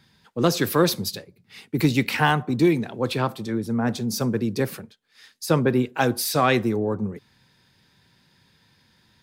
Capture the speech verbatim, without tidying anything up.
Well, that's your first mistake, because you can't be doing that. What you have to do is imagine somebody different, somebody outside the ordinary.